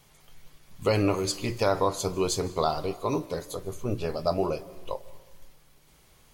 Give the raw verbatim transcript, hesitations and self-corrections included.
Vennero iscritti alla corsa due esemplari, con un terzo che fungeva da muletto.